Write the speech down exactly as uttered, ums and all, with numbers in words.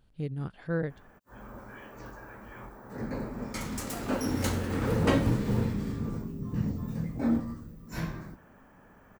he had not heard.